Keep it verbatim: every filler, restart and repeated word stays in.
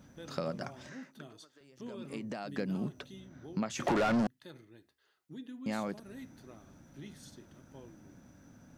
חרדה. יש גם דאגנות, מה שכולנו